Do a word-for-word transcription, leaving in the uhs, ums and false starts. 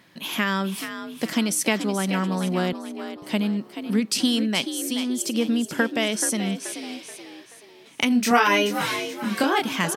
have the kind of schedule I normally would, kind of routine that seems to give me purpose and and drive. God has